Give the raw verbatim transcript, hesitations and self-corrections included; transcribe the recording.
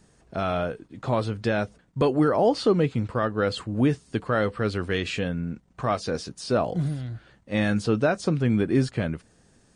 uh, cause of death. But we're also making progress with the cryopreservation process itself. Mm-hmm. And so that's something that is kind of